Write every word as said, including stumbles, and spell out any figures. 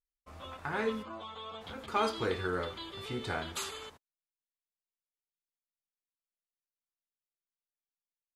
I, I've cosplayed her a, a few times.